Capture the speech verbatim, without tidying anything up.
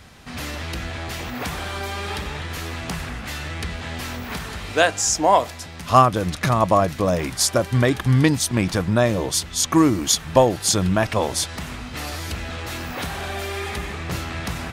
That's smart. Hardened carbide blades that make mincemeat of nails, screws, bolts and metals.